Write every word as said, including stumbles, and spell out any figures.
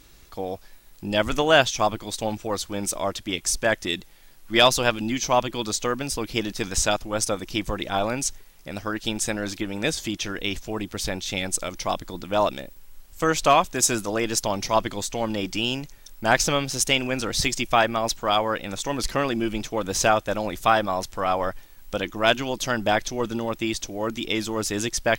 Nevertheless, tropical storm force winds are to be expected. We also have a new tropical disturbance located to the southwest of the Cape Verde Islands, and the Hurricane Center is giving this feature a forty percent chance of tropical development. First off, this is the latest on Tropical Storm Nadine. Maximum sustained winds are sixty-five miles per hour, and the storm is currently moving toward the south at only five miles per hour, but a gradual turn back toward the northeast toward the Azores is expected.